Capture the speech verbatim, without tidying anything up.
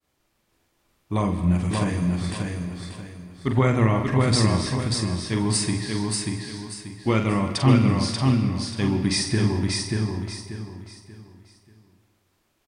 Love never fails, never fails. But where there are prophecies, prophecies, they will cease, they will cease. Where there are tongues, there are tongues, they will be still, will be still, be still.